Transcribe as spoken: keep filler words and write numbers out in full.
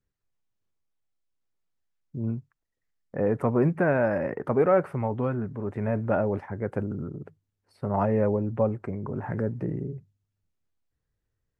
مم. آه، طب انت طب ايه رأيك في موضوع البروتينات بقى والحاجات الصناعية والبالكينج والحاجات دي؟